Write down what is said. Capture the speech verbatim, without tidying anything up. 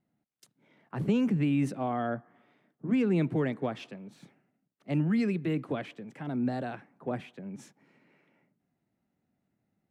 I think these are really important questions and really big questions, kind of meta questions.